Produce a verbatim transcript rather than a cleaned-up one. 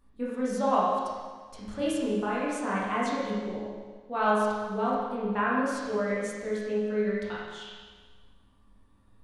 You've resolved to place me by your side as your equal, whilst wealth in boundless store is thirsting for your touch.